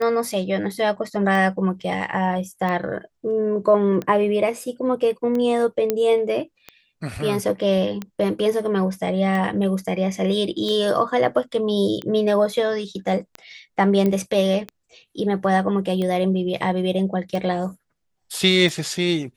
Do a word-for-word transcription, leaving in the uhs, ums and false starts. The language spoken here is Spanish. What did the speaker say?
no, no sé, yo no estoy acostumbrada como que a, a estar mm, con, a vivir así como que con miedo pendiente. Ujú. Pienso que, pe- pienso que me gustaría, me gustaría salir y ojalá pues que mi, mi negocio digital también despegue y me pueda como que ayudar en vivir, a vivir en cualquier lado. Sí, sí, sí.